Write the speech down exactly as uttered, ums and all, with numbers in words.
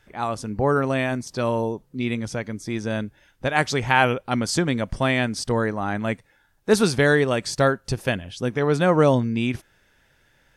Alice in Borderland still needing a second season. That actually had, I'm assuming, a planned storyline. Like, this was very, like, start to finish. Like, there was no real need.